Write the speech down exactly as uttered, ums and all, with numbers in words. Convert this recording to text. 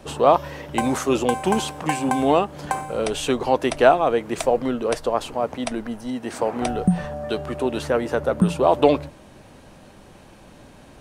Soir, et nous faisons tous plus ou moins euh, ce grand écart avec des formules de restauration rapide le midi, des formules de, plutôt de service à table le soir. Donc,